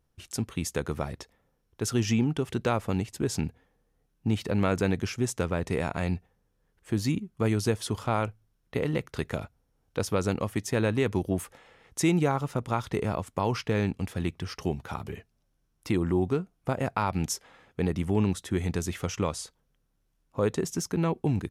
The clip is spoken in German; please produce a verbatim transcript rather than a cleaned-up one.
nicht zum Priester geweiht. Das Regime durfte davon nichts wissen. Nicht einmal seine Geschwister weihte er ein. Für sie war Josef Suchar der Elektriker. Das war sein offizieller Lehrberuf. Zehn Jahre verbrachte er auf Baustellen und verlegte Stromkabel. Theologe war er abends, wenn er die Wohnungstür hinter sich verschloss. Heute ist es genau umgekehrt.